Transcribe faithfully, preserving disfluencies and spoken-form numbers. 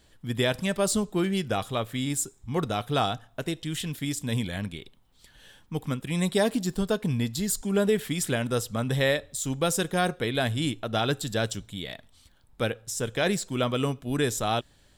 ਵਿਦਿਆਰਥੀਆਂ ਪਾਸੋਂ ਕੋਈ ਵੀ ਦਾਖਲਾ ਫੀਸ, ਮੁੜ ਦਾਖਲਾ ਅਤੇ ਟਿਊਸ਼ਨ ਫੀਸ ਨਹੀਂ ਲੈਣਗੇ। ਮੁੱਖ ਮੰਤਰੀ ਨੇ ਕਿਹਾ ਕਿ ਜਿੱਥੋਂ ਤੱਕ ਨਿੱਜੀ ਸਕੂਲਾਂ ਦੇ ਫੀਸ ਲੈਣ ਦਾ ਸੰਬੰਧ ਹੈ, ਸੂਬਾ ਸਰਕਾਰ ਪਹਿਲਾਂ ਹੀ ਅਦਾਲਤ 'ਚ ਜਾ ਚੁੱਕੀ ਹੈ, ਪਰ ਸਰਕਾਰੀ ਸਕੂਲਾਂ ਵੱਲੋਂ ਪੂਰੇ ਸਾਲ